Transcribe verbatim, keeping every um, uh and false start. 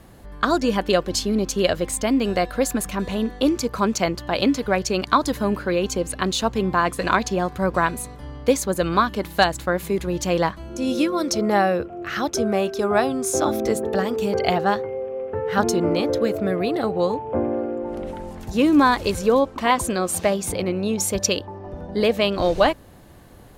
Aldi had the opportunity of extending their Christmas campaign into content by integrating out-of-home creatives and shopping bags in R T L programs. This was a market first for a food retailer. Do you want to know how to make your own softest blanket ever? How to knit with merino wool? Yuma is your personal space in a new city. Living or working